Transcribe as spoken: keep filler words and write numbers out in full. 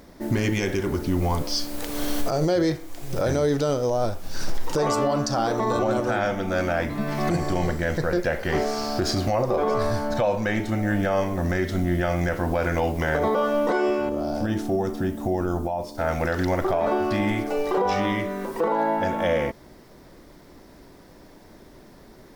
Maybe I did it with you once. Uh, maybe. I know you've done a lot of things one time and then One never. time and then I don't do them again for a decade. This is one of those. It's called Maids When You're Young, or Maids When You're Young, Never Wed an Old Man. Right. Three, four, three quarter, waltz time, whatever you want to call it. D, G, and A.